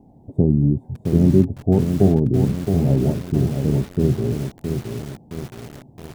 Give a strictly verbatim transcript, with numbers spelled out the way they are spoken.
So use standard port forwarding if I want to install server.